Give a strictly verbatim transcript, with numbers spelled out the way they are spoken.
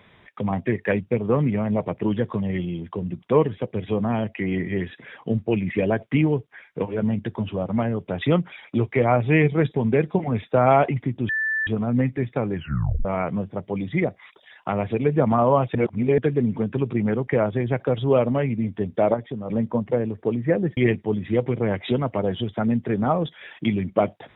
comandante, que hay perdón, iba en la patrulla con el conductor, esta persona que es un policial activo, obviamente con su arma de dotación, lo que hace es responder como está institucionalmente establecida nuestra policía. Al hacerle llamado a hacer el delincuente, lo primero que hace es sacar su arma y intentar accionarla en contra de los policiales, y el policía pues reacciona, para eso están entrenados, y lo impacta.